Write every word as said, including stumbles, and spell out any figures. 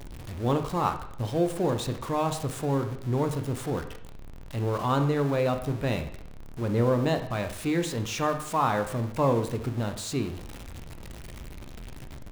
At one o'clock, the whole force had crossed the ford north of the fort and were on their way up the bank when they were met by a fierce and sharp fire from foes they could not see.